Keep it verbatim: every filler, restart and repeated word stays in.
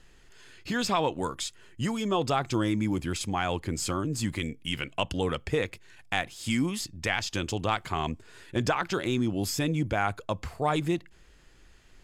Here's how it works. You email Doctor Amy with your smile concerns. You can even upload a pic at hughes dash dental dot com, and Doctor Amy will send you back a private